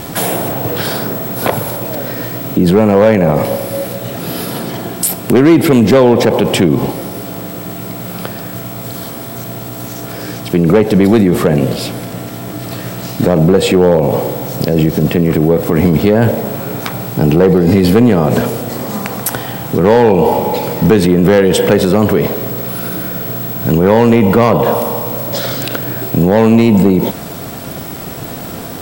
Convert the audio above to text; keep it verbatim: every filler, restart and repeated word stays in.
He's run away now. We read from Joel chapter two. It's been great to be with you, friends. God bless you all as you continue to work for him here and labor in his vineyard. We're all busy in various places, aren't we? And we all need God. And we all need the